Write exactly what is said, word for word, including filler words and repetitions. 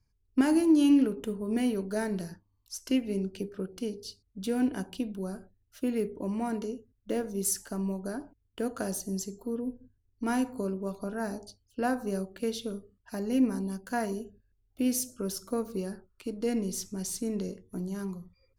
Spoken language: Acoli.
Magi nying lutuku me Uganda Stephen Kiprotich, John Akibwa, Philip Omondi, Davis Kamoga, Dorcas Nzikuru, Michael Wakorach, Flavia Okesho, Halima Nakai, Peace Proscovia ki Dennis Masinde Onyango.